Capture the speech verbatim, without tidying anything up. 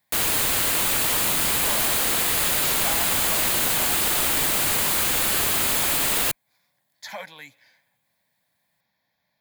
Totally